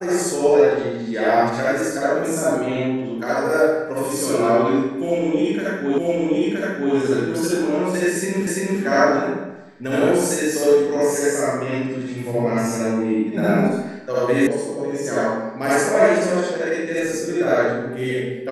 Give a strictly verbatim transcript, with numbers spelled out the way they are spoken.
história de, de arte, cada, cada pensamento, cada profissional, ele comunica, comunica coisas. O ser humano é significado, né? Não é um ser só de processamento de informação e dados, talvez o potencial. Mas para isso eu acho que tem que ter essa habilidade, porque